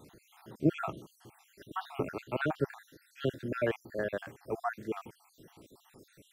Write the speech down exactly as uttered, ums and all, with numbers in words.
نعم أنا أحب a white girl.